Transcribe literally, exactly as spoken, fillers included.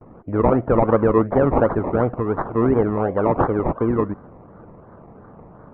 Durante l'opera di urgenza si può anche costruire il nuovo palazzo vescovile di